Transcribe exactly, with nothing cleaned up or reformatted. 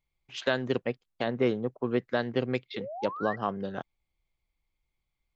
güçlendirmek, kendi elini kuvvetlendirmek için yapılan hamleler.